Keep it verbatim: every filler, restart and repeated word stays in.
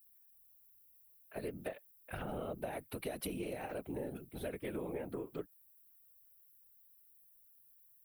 अरे बै, हाँ बैग तो क्या चाहिए यार, अपने लड़के लोग हैं दो तो।